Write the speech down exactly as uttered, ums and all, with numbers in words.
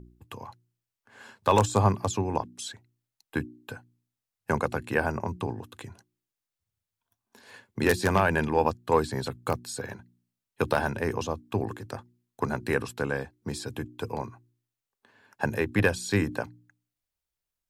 autoa. Talossahan asuu lapsi, tyttö, jonka takia hän on tullutkin. Mies ja nainen luovat toisiinsa katseen, jota hän ei osaa tulkita, kun hän tiedustelee, missä tyttö on. Hän ei pidä siitä,